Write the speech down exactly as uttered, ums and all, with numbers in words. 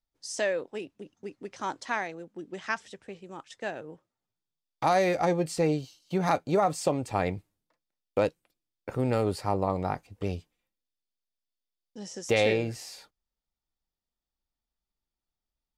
So we, we, we, we can't tarry. We, we we have to pretty much go. I I would say you have you have some time, but who knows how long that could be. This is days.